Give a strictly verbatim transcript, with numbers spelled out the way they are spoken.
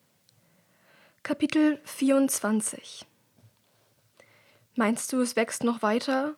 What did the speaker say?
Kapitel vierundzwanzig. Meinst du, es wächst noch weiter?